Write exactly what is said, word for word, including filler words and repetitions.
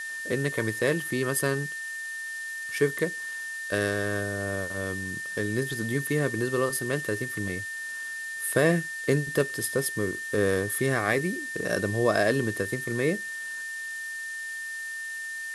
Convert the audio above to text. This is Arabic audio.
ان كمثال في مثلا شركة آه، نسبة الديون فيها بالنسبة لرأس المال تلاتين في المية، فانت بتستثمر آه، فيها عادي ادم هو اقل من تلاتين في المية.